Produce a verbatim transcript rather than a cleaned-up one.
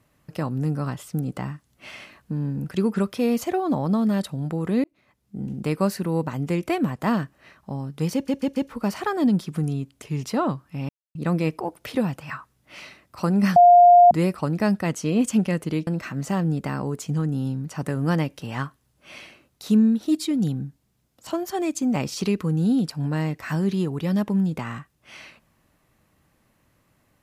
밖에 없는 것 같습니다. 음, 그리고 그렇게 새로운 언어나 정보를 내 것으로 만들 때마다 어, 뇌세포가 살아나는 기분이 들죠? 예, 이런 게 꼭 필요하대요. 건강, 뇌 건강까지 챙겨드리면 감사합니다. 오진호님, 저도 응원할게요. 김희주님, 선선해진 날씨를 보니 정말 가을이 오려나 봅니다.